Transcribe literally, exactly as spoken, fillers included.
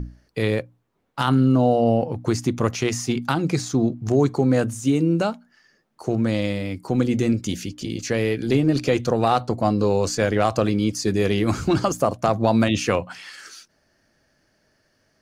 eh, hanno questi processi anche su voi come azienda, come, come li identifichi? Cioè l'Enel che hai trovato quando sei arrivato all'inizio ed eri una startup one man show,